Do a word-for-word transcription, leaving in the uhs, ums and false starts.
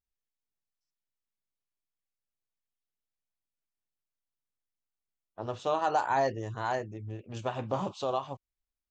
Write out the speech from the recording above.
انا بصراحة لا، عادي عادي، م- مش بحبها بصراحة.